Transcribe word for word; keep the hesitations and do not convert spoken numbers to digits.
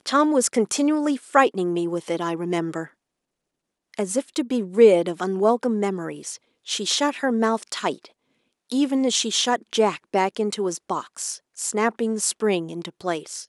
Tom was continually frightening me with it, I remember. As if to be rid of unwelcome memories, she shut her mouth tight, even as she shut Jack back into his box, snapping the spring into place.